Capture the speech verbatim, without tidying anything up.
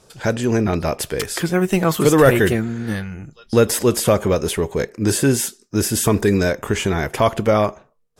How did you land on Dot Space? Because everything else was For the taken. Record, and let's let's talk about this real quick. This is this is something that Christian and I have talked about.